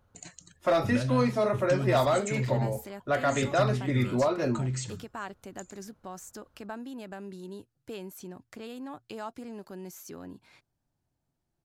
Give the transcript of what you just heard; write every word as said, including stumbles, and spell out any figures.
Francisco hizo referencia a Bangui como la capital espiritual del mundo. E che parte dal presupposto che bambini e bambini pensino, creino e operino connessioni